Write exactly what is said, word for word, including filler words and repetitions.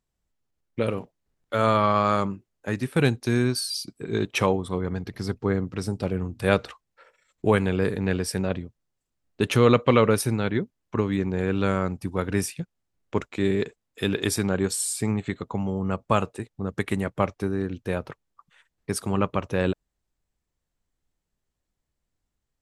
Claro. Ah, hay diferentes eh, shows, obviamente, que se pueden presentar en un teatro o en el, en el escenario. De hecho, la palabra escenario proviene de la antigua Grecia, porque el escenario significa como una parte, una pequeña parte del teatro, que es como la parte de